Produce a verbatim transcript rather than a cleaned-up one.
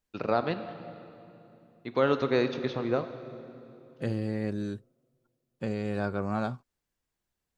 El ramen. ¿Y cuál es el otro que he dicho que se me ha olvidado? El, eh, la carbonara.